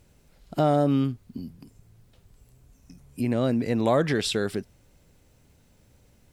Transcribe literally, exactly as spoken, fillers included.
Um, you know, in, in larger surf, it,